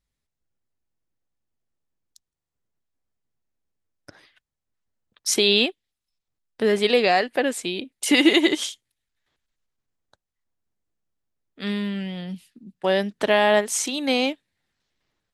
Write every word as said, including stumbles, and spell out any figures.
Sí, pues es ilegal, pero sí. Mm, puedo entrar al cine,